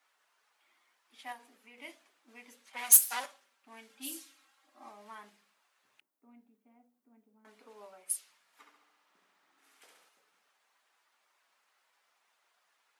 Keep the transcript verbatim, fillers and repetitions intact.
Ich habe width width has twenty-one. twenty has twenty-one through hours.